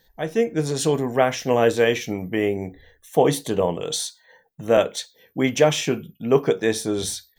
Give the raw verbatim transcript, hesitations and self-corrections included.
I think there's a sort of rationalization being foisted on us that we just should look at this as